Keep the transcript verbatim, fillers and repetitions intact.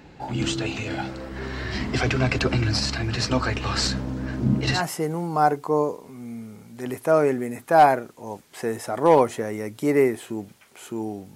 You stay here. If I do not get to England this time, it is no great loss. It is... Nace en un marco del estado del bienestar, o se desarrolla y adquiere su, su